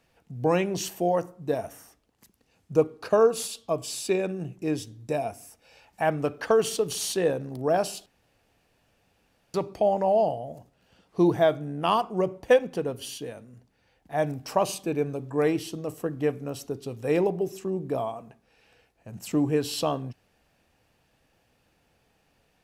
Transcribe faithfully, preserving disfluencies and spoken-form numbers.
brings forth death. The curse of sin is death, and the curse of sin rests upon all who have not repented of sin and trusted in the grace and the forgiveness that's available through God and through His Son,